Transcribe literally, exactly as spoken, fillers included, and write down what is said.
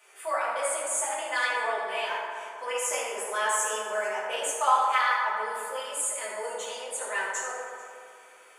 For a missing seventy-nine-year-old man, police say he was last seen wearing a baseball hat, a blue fleece, and blue jeans around two